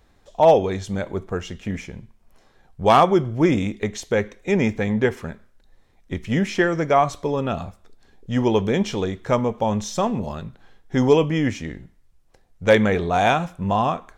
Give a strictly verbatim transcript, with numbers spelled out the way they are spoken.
always met with persecution. Why would we expect anything different? If you share the gospel enough, you will eventually come upon someone who will abuse you. They may laugh, mock,